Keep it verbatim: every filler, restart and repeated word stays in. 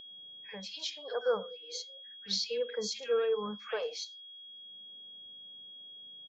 Her teaching abilities received considerable praise.